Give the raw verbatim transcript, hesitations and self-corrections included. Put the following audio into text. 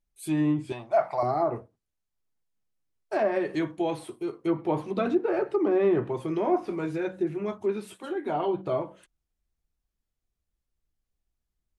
Sim, sim. Ah, claro. É, eu posso, eu, eu posso mudar de ideia também. Eu posso, nossa, mas é, teve uma coisa super legal e tal.